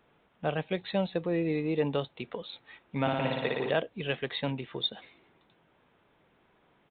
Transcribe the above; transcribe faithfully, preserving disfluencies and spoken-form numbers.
La reflexión se puede dividir en dos tipos: imagen especular y reflexión difusa.